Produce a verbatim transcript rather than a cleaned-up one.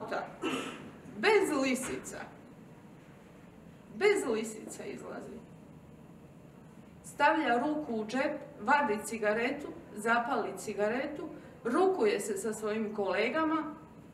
Bez lisica. Bez lisica izlazi. Stavlja ruku u džep, vadi cigaretu, zapali cigaretu, rukuje se sa svojim kolegama